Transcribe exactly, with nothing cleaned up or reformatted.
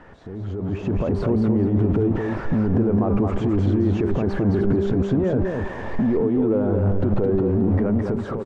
Żebyście Państwo nie mieli tutaj dylematów, czy żyjecie w państwie bezpiecznym, czy nie. I o ile tutaj granice wschodnie